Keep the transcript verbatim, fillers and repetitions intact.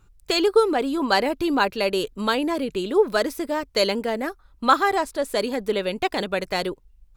తెలుగు మరియు మరాఠీ మాట్లాడే మైనారిటీలు వరుసగా తెలంగాణ, మహారాష్ట్ర సరిహద్దుల వెంట కనపడతారు.